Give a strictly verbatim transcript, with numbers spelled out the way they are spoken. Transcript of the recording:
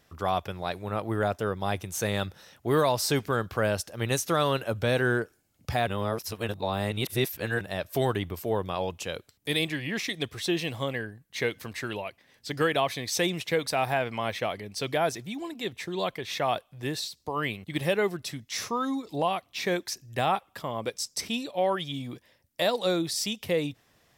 dropping. Like when we were out there with Mike and Sam, we were all super impressed. I mean, it's throwing a better pattern line at forty before my old choke. And Andrew, you're shooting the Precision Hunter choke from TrueLock. It's a great option. Same chokes I have in my shotgun. So guys, if you want to give TrueLock a shot this spring, you can head over to true lock chokes dot com. That's T R U L O C K